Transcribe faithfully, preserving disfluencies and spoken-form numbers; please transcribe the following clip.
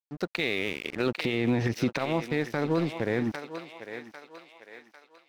Siento que lo que necesitamos es algo diferente.